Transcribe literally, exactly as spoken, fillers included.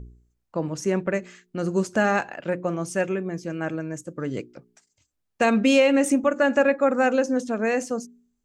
como siempre, nos gusta reconocerlo y mencionarlo en este proyecto. También es importante recordarles nuestras redes sociales.